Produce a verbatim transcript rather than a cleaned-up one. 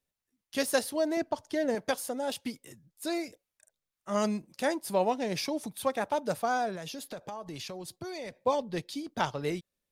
que ça soit n'importe quel personnage, puis, tu sais, quand tu vas voir un show, il faut que tu sois capable de faire la juste part des choses. Peu importe de qui il parlait.